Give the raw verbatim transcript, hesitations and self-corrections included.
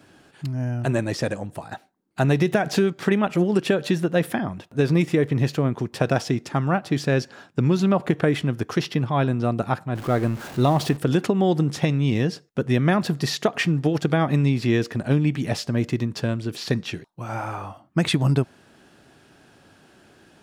Yeah. And then they set it on fire. And they did that to pretty much all the churches that they found. There's an Ethiopian historian called Tadasi Tamrat who says the Muslim occupation of the Christian highlands under Ahmad Dragan lasted for little more than ten years, but the amount of destruction brought about in these years can only be estimated in terms of centuries. Wow. Makes you wonder.